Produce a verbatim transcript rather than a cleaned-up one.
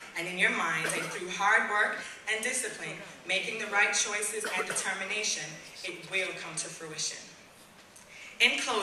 and in your mind that through hard work and discipline, making the right choices and determination, it will come to fruition. In closing,